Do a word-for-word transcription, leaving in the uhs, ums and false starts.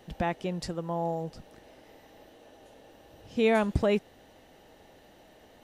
back into the mold. Here I'm placing